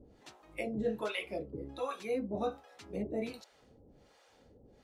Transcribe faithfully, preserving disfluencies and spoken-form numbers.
engine को लेकर के, तो ये बहुत बेहतरीन